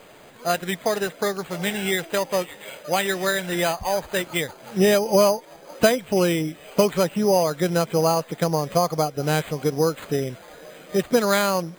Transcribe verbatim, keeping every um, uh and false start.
uh, to be part of this program for many years. Tell folks why you're wearing the uh, All-State gear. Yeah, well, thankfully, folks like you all are good enough to allow us to come on and talk about the National Good Works team. It's been around